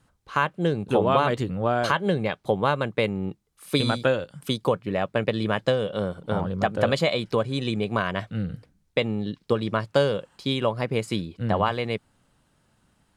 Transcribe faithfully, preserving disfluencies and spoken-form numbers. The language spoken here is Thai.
พาร์ทหนึ่งผมว่าหมายถึงว่าพาร์ทหนึ่งเนี่ยผมว่ามันเป็นฟรีมาสเตอร์ฟรีกดอยู่แล้วมันเป็นรีมาสเตอร์เออเออแต่แต่ไม่ใช่ไอตัวที่รีเมคมานะเป็นตัวรีมาสเตอร์ที่ลงให้ พี เอส โฟร์ แต่ว่าเล่นใน